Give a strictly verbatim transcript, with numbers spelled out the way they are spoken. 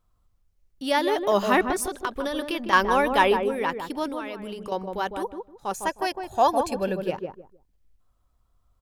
ইয়ালৈ অহাৰ পাছত আপোনালোকে ডাঙৰ গাড়ীবোৰ ৰাখিব নোৱাৰে বুলি গম পোৱাটো সঁচাকৈয়ে খং উঠিবলগীয়া।